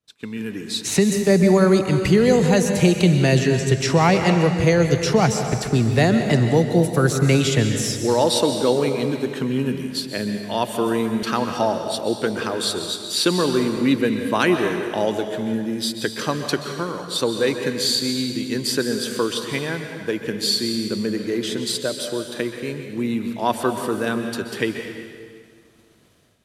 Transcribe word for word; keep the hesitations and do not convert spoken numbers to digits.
communities. Since February, Imperial has taken measures to try and repair the trust between them and local First Nations. We're also going into the communities and offering town halls, open houses. Similarly, we've invited all the communities to come to Curl so they can see the incidents firsthand. They can see the mitigation steps we're taking. We've offered for them to take